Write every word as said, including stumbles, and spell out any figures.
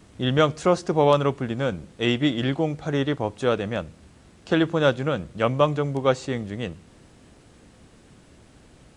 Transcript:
일명 트러스트 법안으로 불리는 에이비 천팔십일이 법제화되면 캘리포니아주는 연방정부가 시행 중인